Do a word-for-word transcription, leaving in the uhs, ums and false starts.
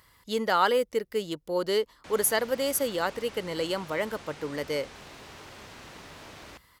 இந்த ஆலயத்திற்கு இப்போது ஒரு சர்வதேச யாத்ரீக நிலையம் வழங்கப்பட்டுள்ளது.